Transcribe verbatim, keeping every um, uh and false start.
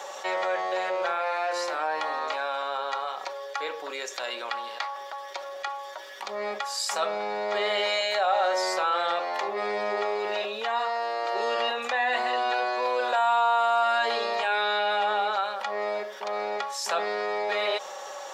फिर पूरी स्थाई गानी है। सब पे आसां पूरियां गुर महल बुलाइयां, सब पे